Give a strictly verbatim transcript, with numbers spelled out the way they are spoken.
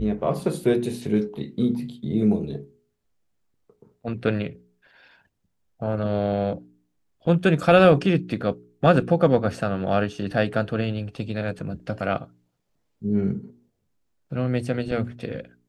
やっぱ朝ストレッチするっていいって言うもんね。本当に。あのー本当に体を起きるっていうか、まずポカポカしたのもあるし、体幹トレーニング的なやつもあったから、うん。それもめちゃめちゃ良くて。